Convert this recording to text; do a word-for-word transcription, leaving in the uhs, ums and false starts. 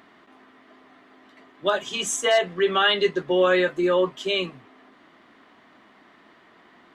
What he said reminded the boy of the old king.